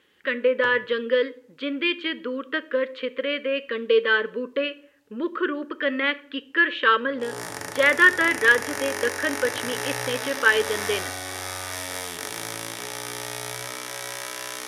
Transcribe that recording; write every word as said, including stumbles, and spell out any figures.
कंडेदार जंगल जिंदे च दूर तक्कर छितरे दे कंडेदार बूह्टे मुक्ख रूप कन्नै किक्कर शामल न, जैदातर राज्य दे दक्खन पच्छमी हिस्सें च पाए जंदे न।